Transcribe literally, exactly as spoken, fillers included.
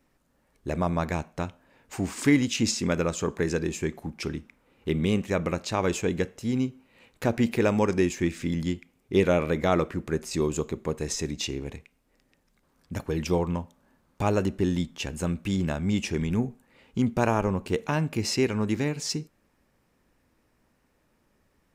La mamma gatta fu felicissima della sorpresa dei suoi cuccioli e mentre abbracciava i suoi gattini capì che l'amore dei suoi figli era il regalo più prezioso che potesse ricevere. Da quel giorno Palla di Pelliccia, Zampina, Micio e Minù impararono che anche se erano diversi,